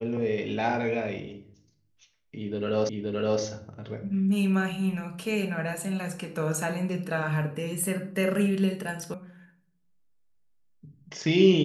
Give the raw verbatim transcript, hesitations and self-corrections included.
vuelve larga y, y dolorosa. Y dolorosa. Arre. Me imagino que en horas en las que todos salen de trabajar debe ser terrible el transporte. Sí,